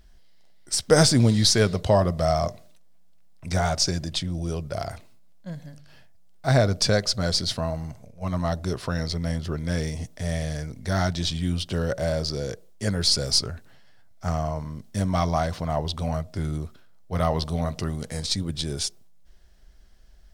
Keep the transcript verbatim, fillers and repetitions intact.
especially when you said the part about God said that you will die. Mm-hmm. I had a text message from one of my good friends. Her name's Renee, and God just used her as an intercessor um, in my life when I was going through what I was going through, and she would just